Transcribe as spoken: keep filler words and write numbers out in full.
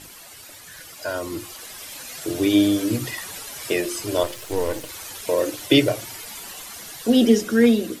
Um, weed is not good for the people. Weed is green.